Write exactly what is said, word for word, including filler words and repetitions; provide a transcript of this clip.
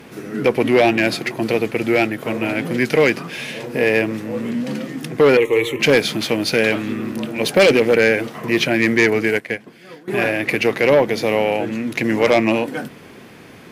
dopo due anni, adesso c'è contratto per due anni con, con Detroit, e poi vedere cosa è successo. Insomma, se lo spero di avere dieci anni di N B A vuol dire che, eh, che giocherò, che, sarò, che mi vorranno